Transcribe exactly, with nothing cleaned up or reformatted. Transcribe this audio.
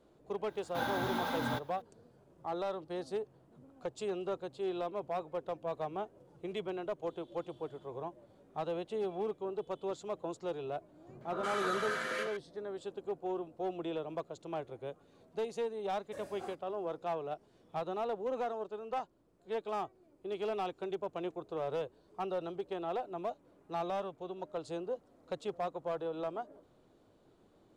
குருப்பட்டி சார்பாக ஊர் மக்கள் சார்பாக எல்லாரும் பேசி கட்சி எந்த கட்சி இல்லாமல் பாகுபட்டம் பார்க்காம இண்டிபெண்ட்டாக போட்டி போட்டி போட்டுட்ருக்குறோம். அதை வச்சு ஊருக்கு வந்து பத்து வருஷமாக கவுன்சிலர் இல்லை, அதனால் எந்த சின்ன விஷயம் சின்ன விஷயத்துக்கு போ போக முடியல, ரொம்ப கஷ்டமாயிட்ருக்கு. தயவுசெய்து யார்கிட்ட போய் கேட்டாலும் ஒர்க் ஆகலை. அதனால் ஊருக்காரன் ஒருத்தர் இருந்தால் கேட்கலாம், இன்றைக்கெல்லாம் நாளைக்கு கண்டிப்பாக பண்ணி கொடுத்துருவாரு. அந்த நம்பிக்கையினால் நம்ம எல்லாரும் பொதுமக்கள் சேர்ந்து கட்சி பாகுபாடு இல்லாமல்